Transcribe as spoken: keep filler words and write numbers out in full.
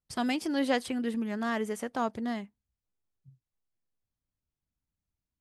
Somente no jatinho dos milionários ia ser top, né?